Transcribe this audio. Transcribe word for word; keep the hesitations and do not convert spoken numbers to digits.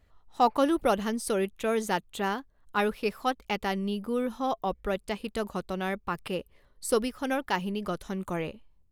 সকলো প্ৰধান চৰিত্ৰৰ যাত্ৰা আৰু শেষত এটা নিগূঢ় অপ্ৰত্যাশিত ঘটনাৰ পাকে ছবিখনৰ কাহিনী গঠন কৰে।